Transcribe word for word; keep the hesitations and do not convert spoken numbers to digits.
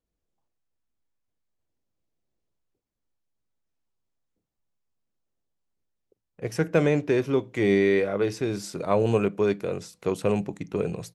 Exactamente, es lo que a veces a uno le puede caus- causar un poquito de nostalgia.